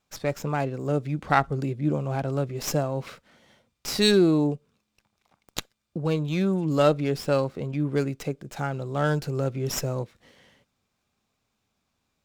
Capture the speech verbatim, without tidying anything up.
expect somebody to love you properly if you don't know how to love yourself. Two, when you love yourself and you really take the time to learn to love yourself,